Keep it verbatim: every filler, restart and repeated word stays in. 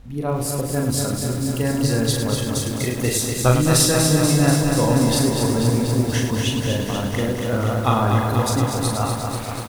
Bíral v svatém srdcovníkem ze společnosti Kryptis. Bavíme se mezi jiné o tom, jestli podle něj už použíte parket a jak to vlastně postává.